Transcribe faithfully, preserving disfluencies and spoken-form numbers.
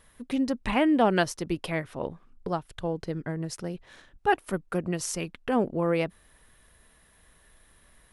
You can depend on us to be careful, Bluff told him earnestly. But for goodness sake, don't worry about